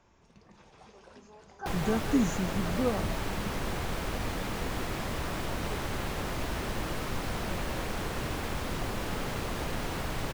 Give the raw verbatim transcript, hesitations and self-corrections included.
Да ты заебал!